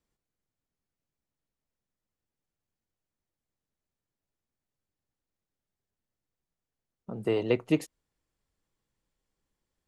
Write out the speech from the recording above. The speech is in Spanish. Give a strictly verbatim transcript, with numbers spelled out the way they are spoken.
De Electric.